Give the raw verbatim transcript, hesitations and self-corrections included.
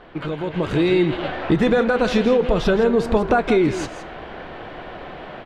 קרבות מכריעים. איתי בעמדת השידור פרשננו ספורטקיס.